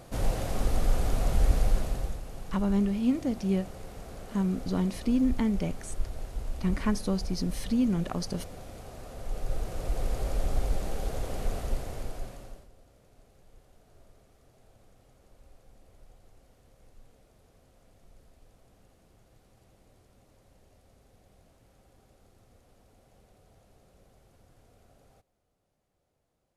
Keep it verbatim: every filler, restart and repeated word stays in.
Aber wenn du hinter dir ähm, so einen Frieden entdeckst, dann kannst du aus diesem Frieden und aus der